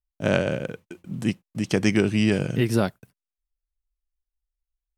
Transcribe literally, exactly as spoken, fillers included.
euh, des, des catégories. Euh... Exact.